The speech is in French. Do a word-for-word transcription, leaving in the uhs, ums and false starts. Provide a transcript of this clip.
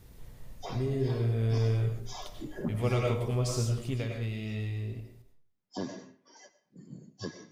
Mais, euh, mais voilà, quoi, pour moi, Suzuki, il avait,